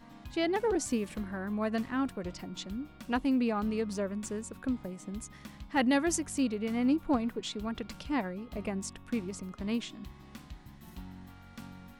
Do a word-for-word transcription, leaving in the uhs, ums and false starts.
She had never received from her more than outward attention, nothing beyond the observances of complaisance, had never succeeded in any point which she wanted to carry against previous inclination.